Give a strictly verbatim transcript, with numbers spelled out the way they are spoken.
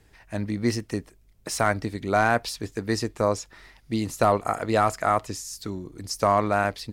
and we visited scientific labs with the visitors. We installed, uh, we asked artists to install labs in